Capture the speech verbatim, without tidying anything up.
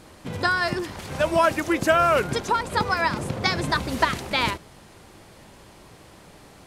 No. Then why did we turn? To try somewhere else. There was nothing back there.